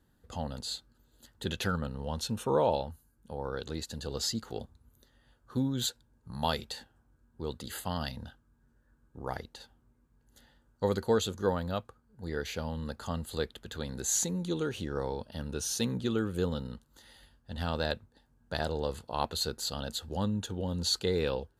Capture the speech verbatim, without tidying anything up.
opponents to determine once and for all, or at least until a sequel, whose might will define right. Over the course of growing up, we are shown the conflict between the singular hero and the singular villain, and how that battle of opposites on its one-to-one scale